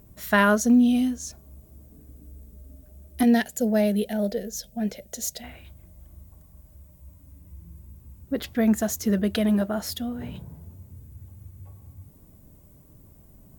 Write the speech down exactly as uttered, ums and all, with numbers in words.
a thousand years. And that's the way the elders want it to stay. Which brings us to the beginning of our story.